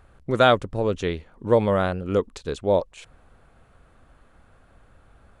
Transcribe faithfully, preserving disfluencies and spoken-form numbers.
Without apology, Romoran looked at his watch.